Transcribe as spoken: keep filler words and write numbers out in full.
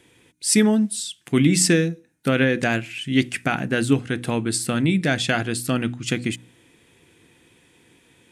سیمونز پلیس داره در یک بعد از ظهر تابستانی در شهرستان کوچک